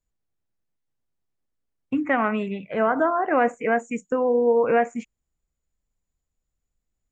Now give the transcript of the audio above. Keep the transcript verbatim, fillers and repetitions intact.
Então, amiga, eu adoro, eu assi- eu assisto, eu assisto